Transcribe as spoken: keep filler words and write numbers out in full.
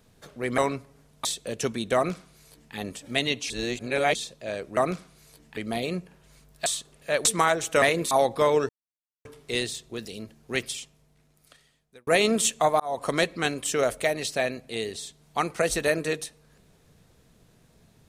remain uh, to be done, and manage the uh, run remain. As uh, this milestone remains, our goal is within reach. The range of our commitment to Afghanistan is unprecedented.